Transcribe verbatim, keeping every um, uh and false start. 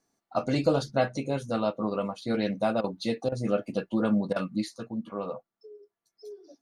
Aplica les pràctiques de la programació orientada a objectes i l'arquitectura model vista controlador.